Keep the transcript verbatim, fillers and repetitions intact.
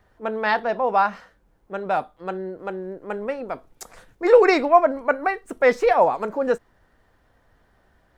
มันแมสไปเปล่าวะมันแบบมันมันมันไม่แบบไม่รู้ดิกูว่ามันมันไม่สเปเชียลอ่ะมันควรจะ